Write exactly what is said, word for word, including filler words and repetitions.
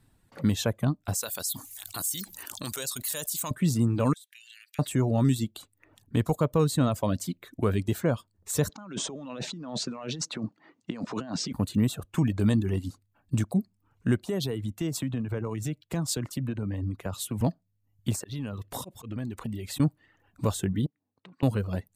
mais chacun à sa façon. Ainsi, on peut être créatif en cuisine, dans le sport, dans la peinture ou en musique. Mais pourquoi pas aussi en informatique ou avec des fleurs? Certains le seront dans la finance et dans la gestion, et on pourrait ainsi continuer sur tous les domaines de la vie. Du coup, le piège à éviter est celui de ne valoriser qu'un seul type de domaine, car souvent, il s'agit de notre propre domaine de prédilection, voire celui dont on rêverait.